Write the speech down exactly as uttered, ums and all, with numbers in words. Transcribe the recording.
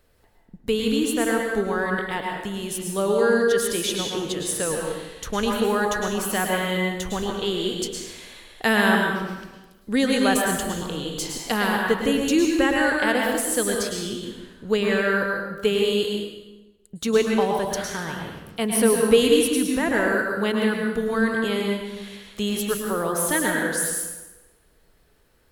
Babies that are born at these lower gestational ages, so twenty-four, twenty-seven, twenty-eight, um, really less than twenty-eight, uh, that they do better at a facility where they do it all the time. And so babies do better when they're born in these referral centers.